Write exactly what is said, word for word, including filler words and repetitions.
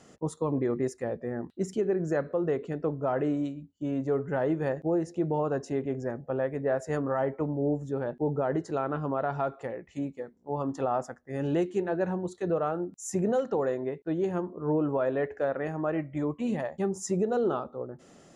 उसको हम ड्यूटीज कहते हैं। इसकी अगर एग्जांपल देखें तो गाड़ी की जो ड्राइव है वो इसकी बहुत अच्छी एक एग्जांपल है कि जैसे हम राइट टू मूव जो है वो गाड़ी चलाना हमारा हक है, ठीक है, वो हम चला सकते हैं, लेकिन अगर हम उसके दौरान सिग्नल तोड़ेंगे तो ये हम रूल वायलेट कर रहे हैं। हमारी ड्यूटी है कि हम सिग्नल ना तोड़ें।